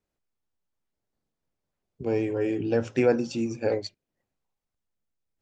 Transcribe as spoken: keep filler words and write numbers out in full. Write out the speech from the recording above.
वही वही लेफ्टी वाली चीज है उस।